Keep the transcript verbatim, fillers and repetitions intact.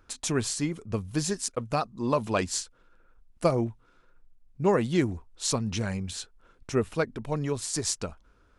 to receive the visits of that Lovelace, though, nor are you, son James, to reflect upon your sister,